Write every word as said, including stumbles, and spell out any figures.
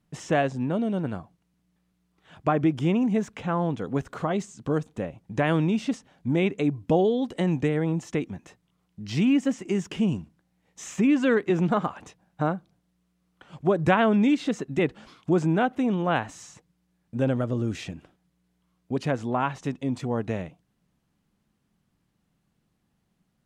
says, no, no, no, no, no. By beginning his calendar with Christ's birthday, Dionysius made a bold and daring statement. Jesus is king. Caesar is not. Huh? What Dionysius did was nothing less than a revolution, which has lasted into our day.